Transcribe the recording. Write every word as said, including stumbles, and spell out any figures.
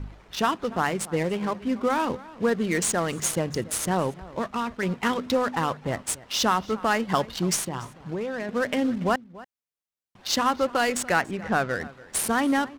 Shopify is there to help you grow. Whether you're selling scented soap or offering outdoor outfits, Shopify helps you sell wherever and what. Shopify's got you covered. Sign up